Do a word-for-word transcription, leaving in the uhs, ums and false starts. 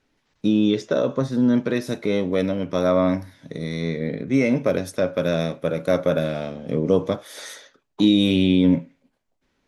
Y estaba pues en una empresa que, bueno, me pagaban eh, bien para estar para, para acá, para Europa. Y